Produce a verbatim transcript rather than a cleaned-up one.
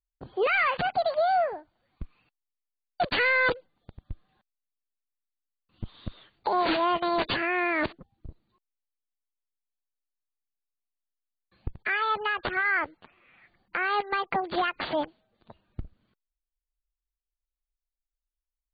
No, I'm talking to you. Hey, Tom. Is your name Tom? I am not Tom. I'm Michael Jackson.